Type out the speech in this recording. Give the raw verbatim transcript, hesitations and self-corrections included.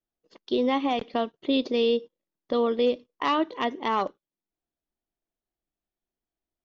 Skin and hair completely, thoroughly, out and out.